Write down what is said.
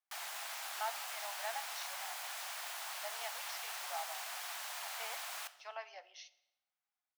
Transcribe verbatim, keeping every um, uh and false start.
L'avi era un gran aficionat. Tenia amics que hi jugaven i, de fet, jo l'havia vist.